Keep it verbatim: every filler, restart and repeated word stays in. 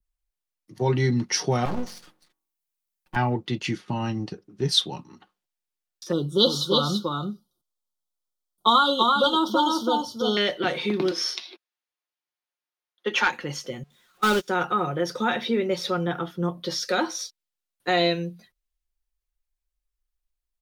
Volume twelve. How did you find this one? So this, so this one, one, I, I when I first, when I first read the, like who was the track listing, I was like, oh, there's quite a few in this one that I've not discussed. Um,